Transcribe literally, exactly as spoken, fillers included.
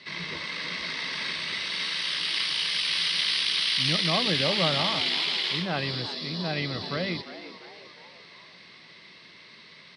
No, normally they'll run off. He's not even. He's not even afraid.